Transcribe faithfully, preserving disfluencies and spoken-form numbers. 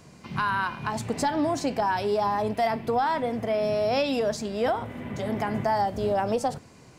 A, a escuchar música y a interactuar entre ellos y yo, yo encantada, tío. A mí esas